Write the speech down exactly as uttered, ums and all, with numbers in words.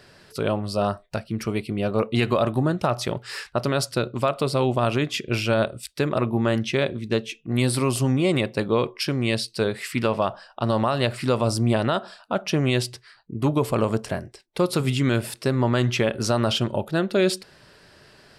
stoją za takim człowiekiem i jego, jego argumentacją. Natomiast warto zauważyć, że w tym argumencie widać niezrozumienie tego, czym jest chwilowa anomalia, chwilowa zmiana, a czym jest długofalowy trend. To, co widzimy w tym momencie za naszym oknem, to jest